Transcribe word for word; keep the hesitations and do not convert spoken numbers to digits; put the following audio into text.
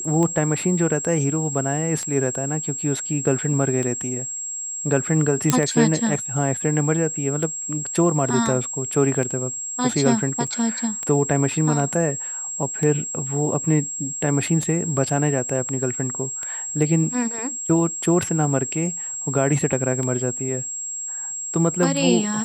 वो time machine जो रहता है हीरो वो बनाया इसलिए रहता है ना, क्योंकि उसकी गर्लफ्रेंड मर गई रहती है। गर्लफ्रेंड गलती से अच्छा एक्सीडेंट अच्छा। एक्स, हाँ एक्सीडेंट में मर जाती है, मतलब चोर मार देता है हाँ। उसको चोरी करते वक्त, उसकी अच्छा गर्लफ्रेंड को। अच्छा अच्छा। तो वो टाइम मशीन हाँ। बनाता है और फिर वो अपने टाइम मशीन से बचाने जाता है अपनी गर्लफ्रेंड को। लेकिन हम्म हम्म। चोर चोर से ना मर के वो गाड़ी से टकरा के मर जाती है। तो मतलब अरे वो, यार।